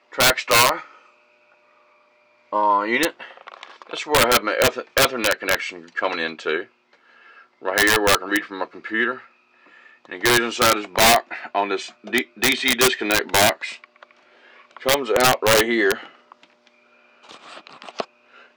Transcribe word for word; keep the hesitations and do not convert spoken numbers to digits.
Trackstar uh, unit. This is where I have my Ethernet connection coming into. Right here where I can read from my computer. And it goes inside this box on this D C disconnect box. Comes out right here.